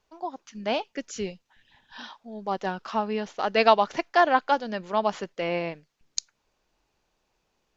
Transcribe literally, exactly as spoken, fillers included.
한 거 같은데? 그치? 어, 맞아. 가위였어. 아, 내가 막 색깔을 아까 전에 물어봤을 때